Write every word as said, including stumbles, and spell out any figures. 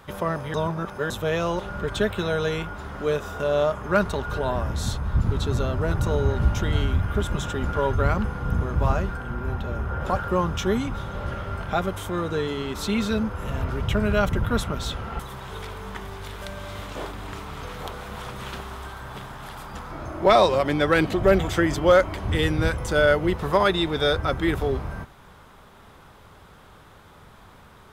farm here in Lomersville, particularly with uh, Rental Claus, which is a rental tree, Christmas tree program, whereby you rent a pot-grown tree, have it for the season, and return it after Christmas. Well, I mean, the rental rental trees work in that uh, we provide you with a, a beautiful